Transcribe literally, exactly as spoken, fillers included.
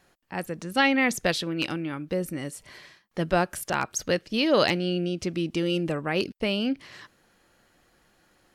as a designer, especially when you own your own business, the buck stops with you and you need to be doing the right thing.